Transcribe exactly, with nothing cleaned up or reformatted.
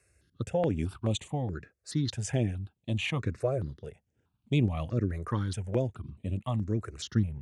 A tall youth rushed forward, seized his hand, and shook it violently, meanwhile uttering cries of welcome in an unbroken stream.